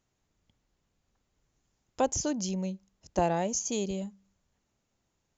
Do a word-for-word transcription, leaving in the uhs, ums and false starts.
подсудимый вторая серия